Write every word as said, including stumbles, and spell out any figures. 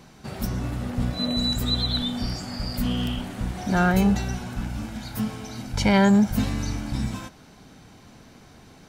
nine, ten,